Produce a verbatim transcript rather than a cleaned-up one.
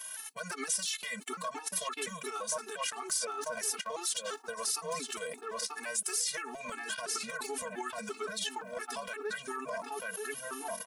When the message came to come for two girls in the trunks, I supposed there was something doing. And as this here woman has here overworked in the village, I thought I'd bring her along.